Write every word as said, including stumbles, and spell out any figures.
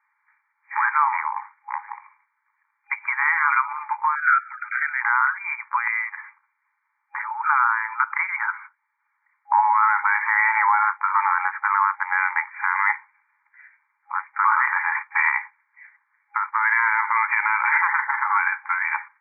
Bueno, si quieres hablamos un poco de la cultura general y pues de una, en una trivia. Oh, me parece bien, igual después cuando vengas te lo voy a tener el examen. Pues tú, este, nos podrías promocionar para estudiar.